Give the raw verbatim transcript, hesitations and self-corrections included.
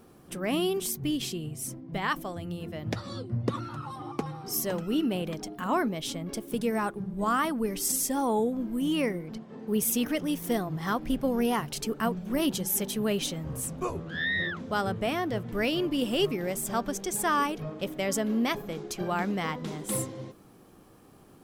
Strange species, baffling even. So we made it our mission to figure out why we're so weird. We secretly film how people react to outrageous situations, while a band of brain behaviorists help us decide if there's a method to our madness.